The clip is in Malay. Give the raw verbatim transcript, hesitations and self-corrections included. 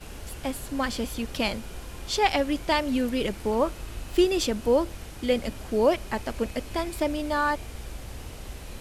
as much as you can. Share every time you read a book, finish a book, learn a quote ataupun attend seminar.